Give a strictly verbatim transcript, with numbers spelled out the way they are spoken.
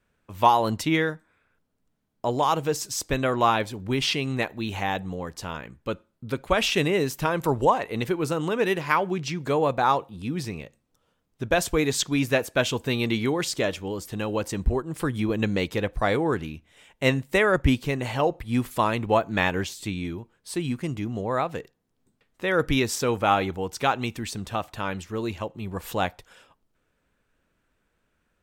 volunteer. A lot of us spend our lives wishing that we had more time. But the question is, time for what? And if it was unlimited, how would you go about using it? The best way to squeeze that special thing into your schedule is to know what's important for you and to make it a priority. And therapy can help you find what matters to you so you can do more of it. Therapy is so valuable. It's gotten me through some tough times, really helped me reflect